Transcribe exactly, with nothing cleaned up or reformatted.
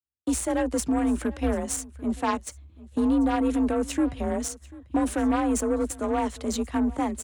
He set out this morning for Paris. In fact, he need not even go through Paris. Montfermeil is a little to the left as you come thence.